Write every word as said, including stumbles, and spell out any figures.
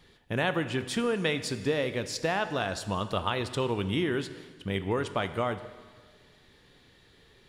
An average of two inmates a day got stabbed last month, the highest total in years. It's made worse by guards.